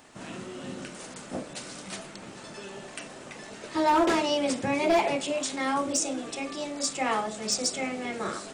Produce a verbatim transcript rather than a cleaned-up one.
Hello, my name is Bernadette Richards, and I will be singing Turkey in the Straw with my sister and my mom.